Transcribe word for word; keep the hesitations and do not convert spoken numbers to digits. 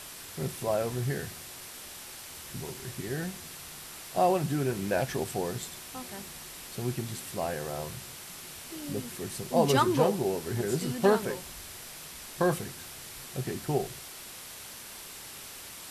I'm going to fly over here. Come over here. Oh, I want to do it in a natural forest. Okay. So we can just fly around. Mm. Look for some... Oh, there's jungle. a jungle over here. Let's this is perfect. Jungle. Perfect. Okay, cool.